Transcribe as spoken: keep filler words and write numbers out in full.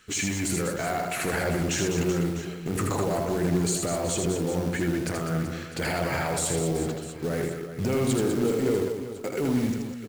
issues that are apt for having children and for cooperating with a spouse over a long period of time to have a household, right? Those are, you know, we